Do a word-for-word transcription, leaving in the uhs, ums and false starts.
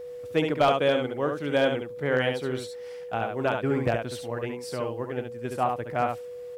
think about them and work through them and prepare answers. Uh, we're not doing that this morning, so we're going to do this off the cuff.